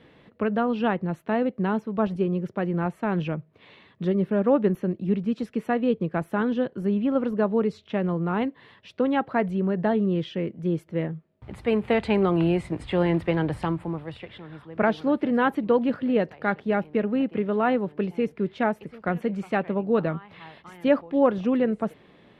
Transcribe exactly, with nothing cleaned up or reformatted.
продолжать настаивать на освобождении господина Ассанжа. Дженнифер Робинсон, юридический советник Ассанжа, заявила в разговоре с Channel nine, что необходимы дальнейшие действия. Прошло тринадцать долгих лет, как я впервые привела его в полицейский участок в конце две тысячи десятого года. С тех пор Джулиан